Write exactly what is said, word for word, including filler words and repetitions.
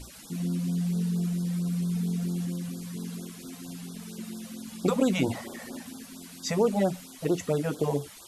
Добрый день! Сегодня речь пойдет о